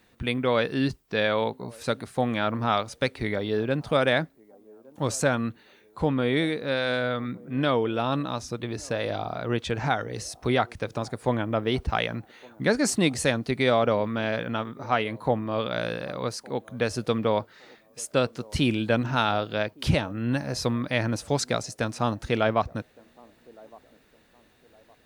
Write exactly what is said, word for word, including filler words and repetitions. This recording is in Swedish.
då är ute och, och försöker fånga de här späckhuggarljuden, tror jag det. Och sen kommer ju eh, Nolan, alltså det vill säga Richard Harris, på jakt efter att han ska fånga den där vithajen. Ganska snygg scen tycker jag då, med när hajen kommer eh, och, och dessutom då stöter till den här eh, Ken som är hennes forskarassistent, så han trillar i vattnet.